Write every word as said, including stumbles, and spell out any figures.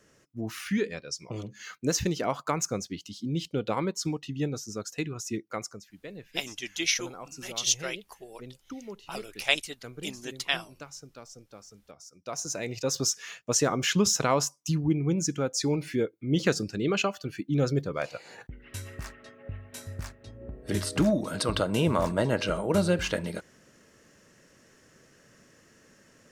wofür er das macht. Mhm. Und das finde ich auch ganz, ganz wichtig, ihn nicht nur damit zu motivieren, dass du sagst, hey, du hast hier ganz, ganz viel Benefits, sondern auch zu sagen, hey, wenn du motiviert bist, dann bringst du dem Kunden das und das und das und das. Und das ist eigentlich das, was, was ja am Schluss raus die Win-Win-Situation für mich als Unternehmer schafft und für ihn als Mitarbeiter. Willst du als Unternehmer, Manager oder Selbstständiger